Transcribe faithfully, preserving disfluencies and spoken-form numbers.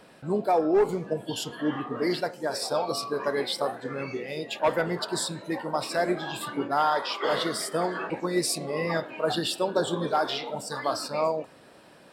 Nunca houve um concurso público desde a criação da Secretaria de Estado do Meio Ambiente. Obviamente que isso implica uma série de dificuldades para a gestão do conhecimento, para a gestão das unidades de conservação.